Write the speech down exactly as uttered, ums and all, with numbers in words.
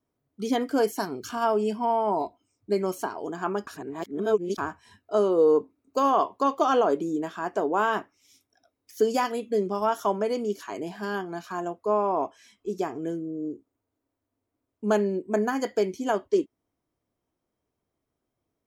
ดิฉันเคยสั่งข้าวยี่ห้อไดโนเสาร์นะคะมาขันนะเมื่อวันนี้ค่ะเออก็ก็ก็อร่อยดีนะคะแต่ว่าซื้อยากนิดนึงเพราะว่าเขาไม่ได้มีขายในห้างนะคะแล้วก็อีกอย่างนึงมันมันน่าจะเป็นที่เราติด